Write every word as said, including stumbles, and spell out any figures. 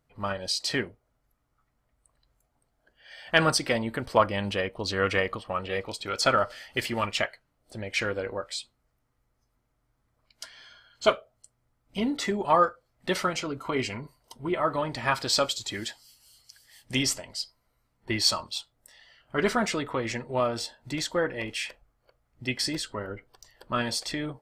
minus two. And once again, you can plug in j equals zero, j equals one, j equals two, et cetera if you want to check to make sure that it works. So into our differential equation, we are going to have to substitute these things, these sums. Our differential equation was d squared h dc squared minus two